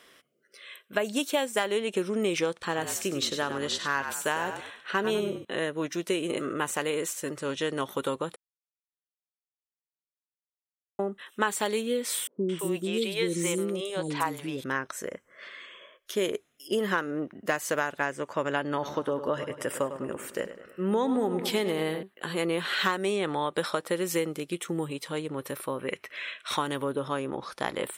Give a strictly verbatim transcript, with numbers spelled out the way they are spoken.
و یکی از دلایلی که رو نژاد پرستی میشه در موردش حرف زد همین وجود این مسئله استنتاج ناخودآگاه. مسئله سوگیری ضمنی یا تلویح مغزه که این هم دست بر قضا کاملا ناخودآگاه اتفاق میفته. ما ممکنه یعنی همه ما به خاطر زندگی تو محیط‌های متفاوت، خانواده‌های مختلف،